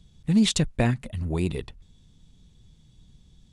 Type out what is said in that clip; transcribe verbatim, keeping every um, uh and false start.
Then he stepped back and waited.